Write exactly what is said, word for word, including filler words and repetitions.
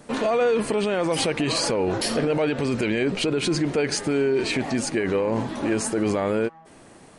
Ale wrażenia zawsze jakieś są. Jak najbardziej pozytywnie. Przede wszystkim tekst Świetlickiego jest z tego znany.